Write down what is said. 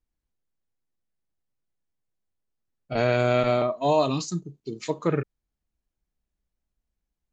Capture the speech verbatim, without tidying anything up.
اه آه، انا اصلا كنت بفكر